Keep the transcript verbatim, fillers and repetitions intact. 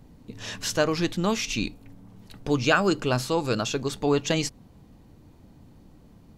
W starożytności podziały klasowe naszego społeczeństwa